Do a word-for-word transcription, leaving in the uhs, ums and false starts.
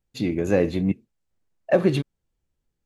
antigas, é, de... mi- é porque de